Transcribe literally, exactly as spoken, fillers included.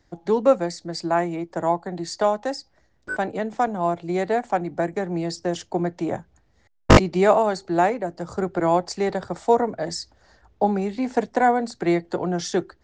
doelbewus mislei het rakende die status van een van haar lede van die burgemeesterskomitee. Die D A is bly dat 'n groep raadslede gevorm is om hierdie vertrouensbreuk te ondersoek